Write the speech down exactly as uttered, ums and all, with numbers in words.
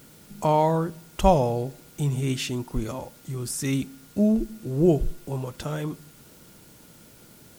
are tall in Haitian Creole. You will say ou wo one more time.